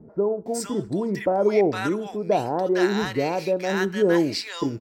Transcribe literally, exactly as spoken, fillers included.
contribuem para o aumento da área irrigada na região,